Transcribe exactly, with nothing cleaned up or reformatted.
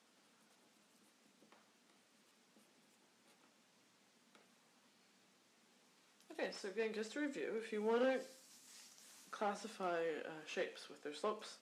Okay, so again, just to review, if you want to classify uh, shapes with their slopes,